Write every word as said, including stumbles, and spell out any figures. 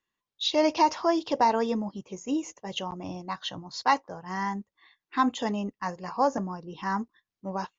شرکت‌هایی که برای محیط زیست و جامعه نقش مثبت دارند، همچنین از لحاظ مالی هم موفق